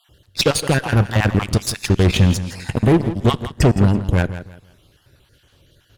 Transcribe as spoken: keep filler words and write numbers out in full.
just got out of bad rental situations, and they would look to rent prep